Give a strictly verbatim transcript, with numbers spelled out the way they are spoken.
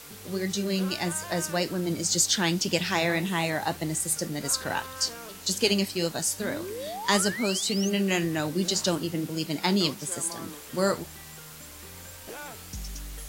we're doing as, as white women is just trying to get higher and higher up in a system that is corrupt. Just getting a few of us through. As opposed to, no, no, no, no, no, we just don't even believe in any of the system. We're...